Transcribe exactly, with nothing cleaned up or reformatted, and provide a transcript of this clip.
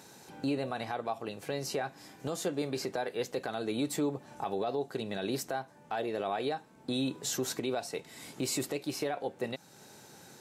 y de manejar bajo la influencia, no se olviden visitar este canal de YouTube, abogado criminalista Ari de la Valla, y suscríbase. Y si usted quisiera obtener